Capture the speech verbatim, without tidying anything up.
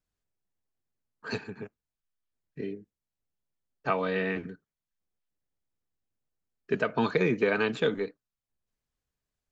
Sí, está bueno. Te tapa un head y te gana el choque.